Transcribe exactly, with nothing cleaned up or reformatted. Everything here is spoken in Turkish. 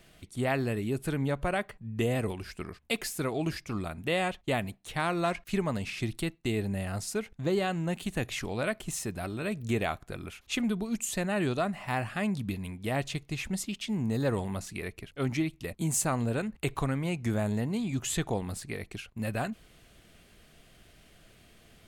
yerlere yatırım yaparak değer oluşturur. Ekstra oluşturulan değer, yani karlar firmanın şirket değerine yansır veya nakit akışı olarak hissedarlara geri aktarılır. Şimdi bu üç senaryodan herhangi birinin gerçekleşmesi için neler olması gerekir? Öncelikle insanların ekonomiye güvenlerinin yüksek olması gerekir. Neden?